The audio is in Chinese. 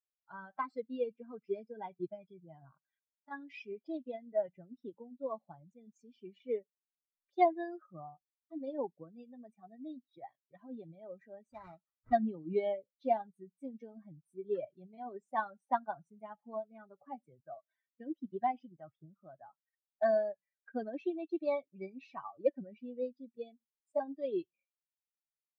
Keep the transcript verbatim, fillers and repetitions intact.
呃，大学毕业之后直接就来迪拜这边了。当时这边的整体工作环境其实是偏温和，它没有国内那么强的内卷，然后也没有说像像纽约这样子竞争很激烈，也没有像香港、新加坡那样的快节奏。整体迪拜是比较平和的，呃，可能是因为这边人少，也可能是因为这边相对